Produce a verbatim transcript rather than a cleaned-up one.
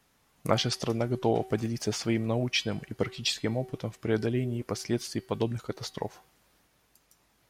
Наша страна готова поделиться своим научным и практическим опытом в преодолении последствий подобных катастроф.